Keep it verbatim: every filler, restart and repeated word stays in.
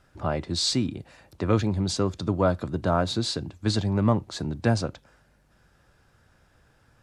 occupied his see, devoting himself to the work of the diocese and visiting the monks in the desert.